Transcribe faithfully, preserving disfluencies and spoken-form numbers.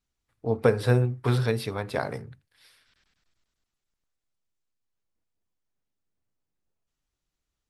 我本身不是很喜欢贾玲。